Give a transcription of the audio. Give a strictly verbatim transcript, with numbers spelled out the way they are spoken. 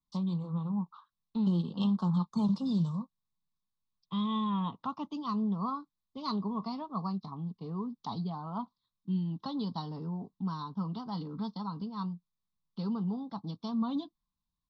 Tài liệu mà đúng không? Ừm, Thì đúng rồi. em cần học thêm cái gì nữa? À, có cái tiếng Anh nữa. Tiếng Anh cũng là cái rất là quan trọng, kiểu tại giờ á, ừm, có nhiều tài liệu mà thường các tài liệu nó sẽ bằng tiếng Anh, kiểu mình muốn cập nhật cái mới nhất